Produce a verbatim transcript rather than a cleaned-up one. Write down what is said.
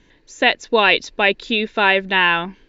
Set white by Q five now.